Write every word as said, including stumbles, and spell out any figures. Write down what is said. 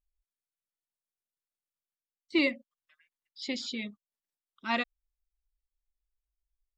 Sì, sì, sì, hai ragione.